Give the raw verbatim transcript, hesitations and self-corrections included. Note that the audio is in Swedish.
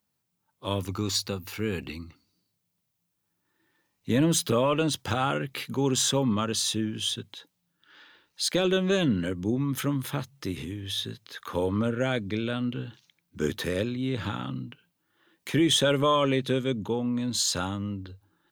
av Gustaf Fröding. Genom stadens park går sommarsuset. Skall den vännerbom från fattighuset kommer raglande, butelj i hand, kryssar varligt över gångens sand,